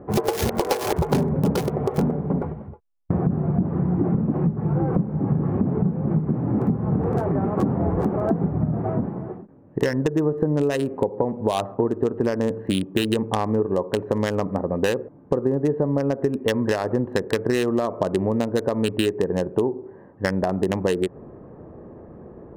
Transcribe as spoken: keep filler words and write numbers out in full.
രണ്ട് ദിവസങ്ങളിലായി കൊപ്പം വാസ്കോ ഓഡിറ്റോറിയത്തിലാണ് C P I M Amiyur local സമ്മേളനം നടന്നത്. പ്രതിനിധി സമ്മേളനത്തിൽ എം രാജൻ സെക്രട്ടറിയായുള്ള പതിമൂന്നംഗ കമ്മിറ്റിയെ തിരഞ്ഞെടുത്തു. രണ്ടാം ദിനം വൈകിട്ട്